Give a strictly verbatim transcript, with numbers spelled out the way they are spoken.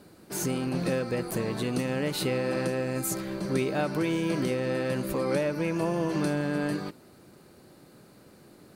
Sing a better generations. We are brilliant for every moment.